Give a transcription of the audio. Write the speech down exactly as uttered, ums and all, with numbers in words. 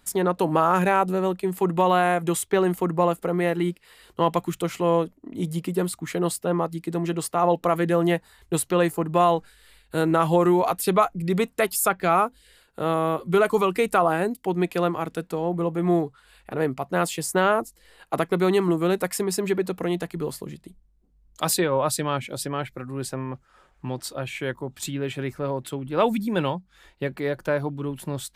vlastně na to má hrát ve velkém fotbale, v dospělém fotbale v Premier League. No a pak už to šlo i díky těm zkušenostem a díky tomu, že dostával pravidelně dospělý fotbal nahoru. A třeba kdyby teď Saka uh, byl jako velký talent pod Mikelem Artetou, bylo by mu, já nevím, patnáct šestnáct a takhle by o něm mluvili, tak si myslím, že by to pro něj taky bylo složitý. Asi jo, asi máš, asi máš pravdu, že jsem moc až jako příliš rychle ho odsoudil. A uvidíme, no, jak, jak ta jeho budoucnost